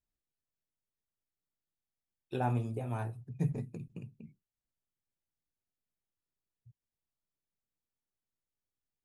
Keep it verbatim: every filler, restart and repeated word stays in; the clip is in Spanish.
Lamine Yamal.